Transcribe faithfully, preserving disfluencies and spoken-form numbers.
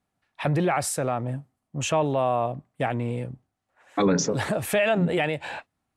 الحمد لله على السلامة، إن شاء الله يعني الله يسلمك. فعلا يعني